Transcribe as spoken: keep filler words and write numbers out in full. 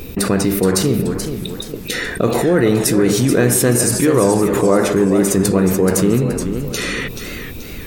twenty fourteen. According to a U S Census Bureau report released in twenty fourteen,